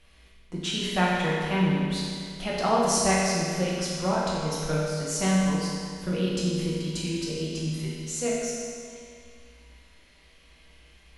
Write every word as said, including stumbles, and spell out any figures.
The chief factor, Kamers, kept all the specks and flakes brought to his post as samples from eighteen fifty-two to eighteen fifty-six.